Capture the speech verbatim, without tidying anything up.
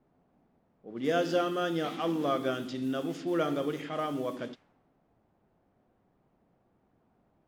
obulyazaamaanya Allah ga nti nabufuula nga buli haramu wakati